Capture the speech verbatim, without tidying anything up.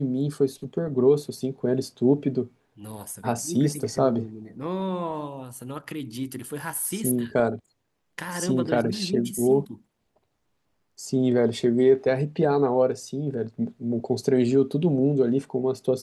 em mim, foi super grosso, assim, com ela, estúpido, Nossa, velho, nunca tem racista, que ser um sabe? homem, né? Nossa, não acredito, ele foi racista. Sim, cara. Caramba, Sim, cara, chegou. dois mil e vinte e cinco. Sim, velho, cheguei até a arrepiar na hora, assim, velho. Constrangiu todo mundo ali, ficou uma situação